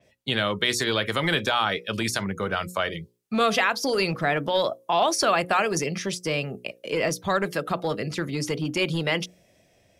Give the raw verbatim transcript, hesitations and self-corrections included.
you know, basically like if I'm going to die, at least I'm going to go down fighting. Moshe, absolutely incredible. Also, I thought it was interesting as part of a couple of interviews that he did, he mentioned